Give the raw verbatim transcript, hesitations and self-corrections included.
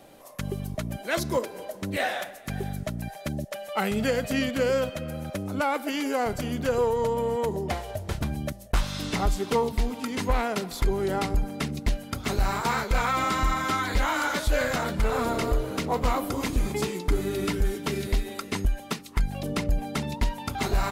Let's go. Yeah. Àyìndé ti dé, àlàáfíà ti dé o. Àsìkò Fuji vibes ó yá. Àlàálá yá ṣe àná, ọba Fuji ti gbé.